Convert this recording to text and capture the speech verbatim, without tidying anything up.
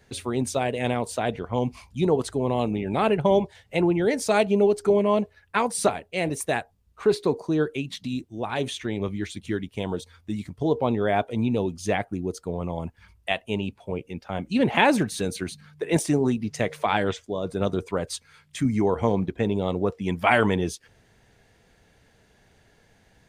for inside and outside your home. You know what's going on when you're not at home, and when you're inside, you know what's going on outside. And it's that crystal clear H D live stream of your security cameras that you can pull up on your app, and you know exactly what's going on at any point in time. Even hazard sensors that instantly detect fires, floods, and other threats to your home, depending on what the environment is